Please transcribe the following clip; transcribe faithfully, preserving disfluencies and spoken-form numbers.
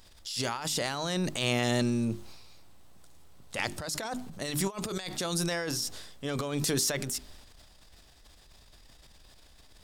Josh Allen and Dak Prescott. And if you want to put Mac Jones in there as, you know, going to his second season,